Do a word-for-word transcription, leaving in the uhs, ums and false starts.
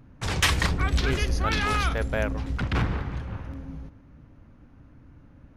Sí, se salvó este perro.